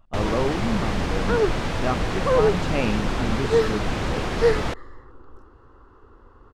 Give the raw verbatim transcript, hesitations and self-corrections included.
Alone London, Doctor Fontaine understood.